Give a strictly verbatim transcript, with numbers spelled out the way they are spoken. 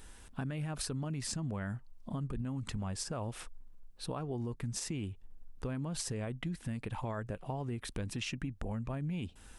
I may have some money somewhere, unbeknown to myself, so I will look and see, though I must say I do think it hard that all the expenses should be borne by me.